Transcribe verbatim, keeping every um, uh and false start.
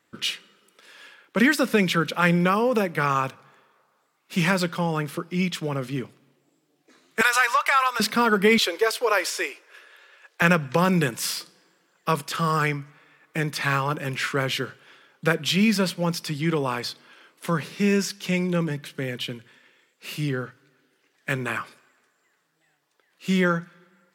But here's the thing, church. I know that God, he has a calling for each one of you. And as I look out on this congregation, guess what I see? An abundance of time and talent and treasure that Jesus wants to utilize for his kingdom expansion here and now. Here